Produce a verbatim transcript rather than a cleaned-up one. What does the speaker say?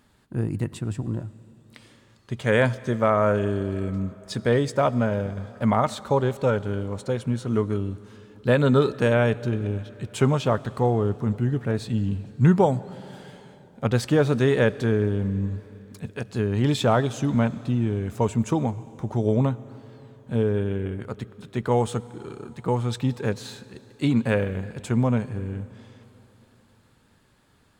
øh, i den situation der? Det kan jeg. Det var øh, tilbage i starten af, af marts, kort efter, at øh, vores statsminister lukkede landet ned. Der er et, øh, et tømmersjagt, der går øh, på en byggeplads i Nyborg. Og der sker så det, at, øh, at, at øh, hele sjakket, syv mand, de øh, får symptomer på corona. Øh, og det, det, går så, det går så skidt, at en af, af tømmerne øh,